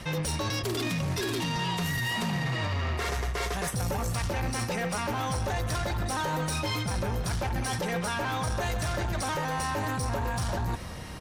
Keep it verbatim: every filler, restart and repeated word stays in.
समोसा करना के भाव ते छोड़ी के भाव आलू भटक ना के भाव ते छोड़ी के भाव।